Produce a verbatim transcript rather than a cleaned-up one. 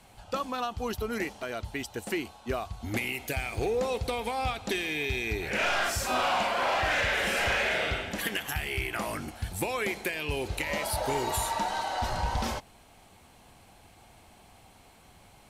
Tammelanpuiston yrittäjät piste fi ja mitä huolto vaatii? Näin on Voitelukeskus.